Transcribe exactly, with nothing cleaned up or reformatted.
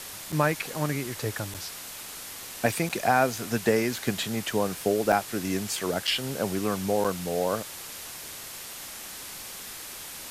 Mike, I want to get your take on this. I think as the days continue to unfold after the insurrection and we learn more and more